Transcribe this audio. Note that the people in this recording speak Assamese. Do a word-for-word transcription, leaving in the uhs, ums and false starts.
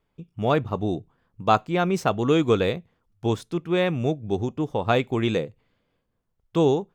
মই ভাবোঁ বাকী আমি চাবলৈ গ'লে বস্তুটোৱে মোক বহুতো সহায় কৰিলে ত'